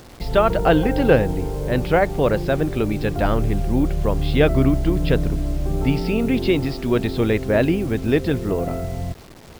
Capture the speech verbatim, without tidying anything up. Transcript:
Start a little early and track for a seven kilometer downhill route from Shiaguru to Chatru. The scenery changes to a desolate valley with little flora.